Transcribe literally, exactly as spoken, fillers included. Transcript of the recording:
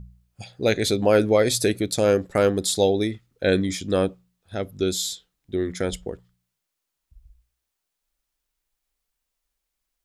like I said, my advice, take your time, prime it slowly, and you should not have this during transport.